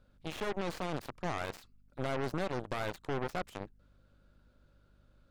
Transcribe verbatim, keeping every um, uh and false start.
He showed no sign of surprise, and I was nettled by his cool reception.